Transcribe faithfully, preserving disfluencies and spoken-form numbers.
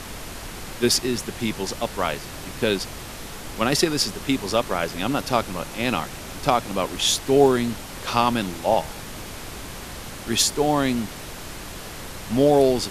this is the people's uprising. Because when I say this is the people's uprising, I'm not talking about anarchy. I'm talking about restoring common law, restoring morals